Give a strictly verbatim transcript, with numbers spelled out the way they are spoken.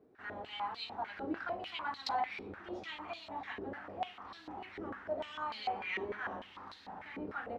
แล้วก็ไม่ค่อยมีใครมาทำอะไรดิฉันเองนะคะก็เลือกทำที่พักก็ได้แล้วค่ะให้ความได้